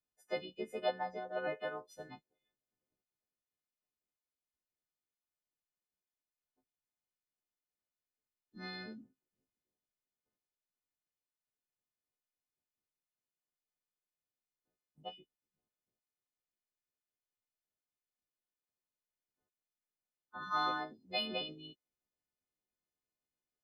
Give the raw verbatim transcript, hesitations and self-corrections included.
तरीके से करना ज्यादा बेटर ऑप्शन है। हम्म हाँ नहीं नहीं